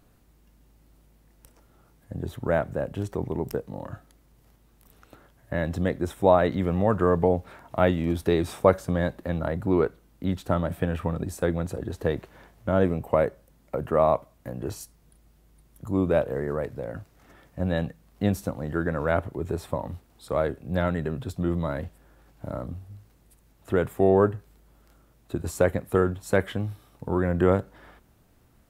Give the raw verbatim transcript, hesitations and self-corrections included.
And just wrap that just a little bit more. And to make this fly even more durable, I use Dave's Flex-Cement, and I glue it each time I finish one of these segments. I just take not even quite a drop and just glue that area right there. And then instantly you're going to wrap it with this foam. So I now need to just move my um, thread forward to the second, third section where we're going to do it.